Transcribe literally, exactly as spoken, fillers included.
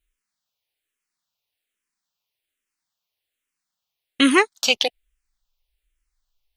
Ujú, sí, cla